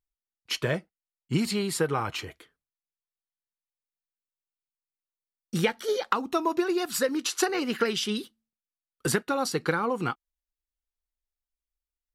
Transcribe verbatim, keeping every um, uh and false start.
Čte Jiří Sedláček. Jaký automobil je v zemičce nejrychlejší? Zeptala se královna